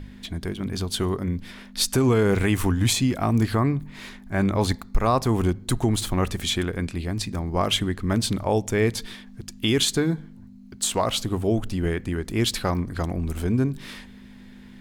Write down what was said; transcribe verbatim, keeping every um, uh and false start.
Is dat zo een stille revolutie aan de gang. En als ik praat over de toekomst van artificiële intelligentie, dan waarschuw ik mensen altijd het eerste, het zwaarste gevolg die wij, die we het eerst gaan, gaan ondervinden,